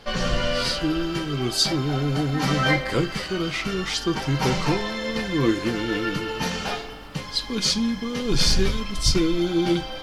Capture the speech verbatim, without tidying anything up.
Сердце, как хорошо, что ты такое. Спасибо, сердце.